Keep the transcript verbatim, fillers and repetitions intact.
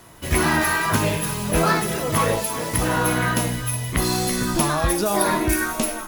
I want to touch the sky. Pies on